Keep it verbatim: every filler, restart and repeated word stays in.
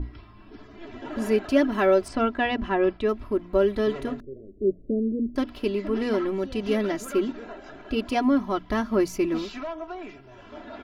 যেতিয়া ভাৰত চৰকাৰে ভাৰতীয় ফুটবল দলটোক এছিয়ান গেমছত খেলিবলৈ অনুমতি দিয়া নাছিল তেতিয়া মই হতাশ হৈছিলোঁ।